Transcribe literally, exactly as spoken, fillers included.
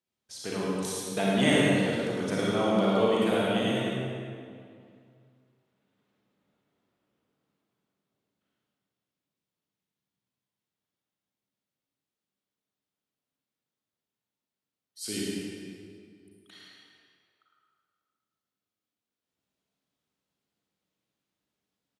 Pero da miedo, ¿cierto? Pensar en una bomba atómica da miedo. Sí.